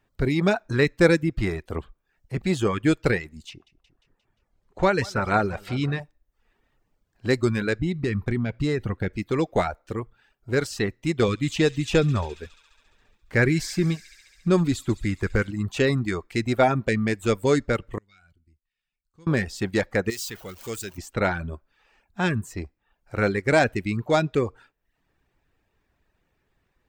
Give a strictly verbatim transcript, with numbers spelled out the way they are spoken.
Prima lettera di Pietro, episodio tredici. Quale sarà la fine? Leggo nella Bibbia in Prima Pietro capitolo quattro, versetti dodici a diciannove. Carissimi, non vi stupite per l'incendio che divampa in mezzo a voi per provarvi, come se vi accadesse qualcosa di strano. Anzi, rallegratevi in quanto